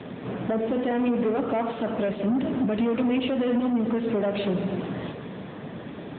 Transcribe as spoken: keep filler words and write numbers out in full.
That's the time you give a cough suppressant, but you have to make sure there is no mucus production.